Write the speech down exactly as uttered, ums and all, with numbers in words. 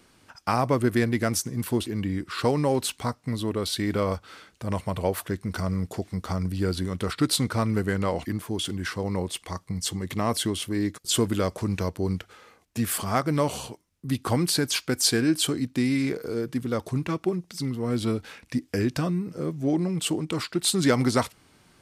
Aber wir werden die ganzen Infos in die Shownotes packen, sodass jeder da nochmal draufklicken kann, gucken kann, wie er sie unterstützen kann. Wir werden da auch Infos in die Shownotes packen zum Ignatiusweg, zur Villa Kunterbund. Die Frage noch, wie kommt es jetzt speziell zur Idee, die Villa Kunterbund bzw. die Elternwohnung zu unterstützen? Sie haben gesagt,